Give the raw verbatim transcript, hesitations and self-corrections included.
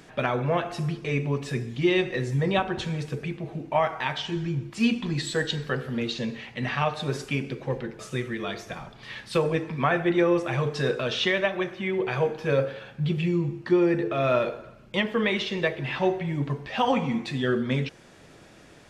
but I want to be able to give as many opportunities to people who are actually deeply searching for information and how to escape the corporate slavery lifestyle. So with my videos, I hope to uh, share that with you. I hope to give you good uh, information that can help you, propel you to your major